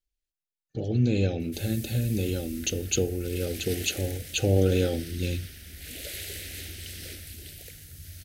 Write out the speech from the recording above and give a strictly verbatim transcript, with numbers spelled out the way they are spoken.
講你又唔聽，聽你又唔做，做你又做錯，錯你又唔認。